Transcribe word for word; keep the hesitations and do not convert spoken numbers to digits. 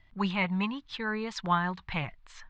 We had many curious wild pets.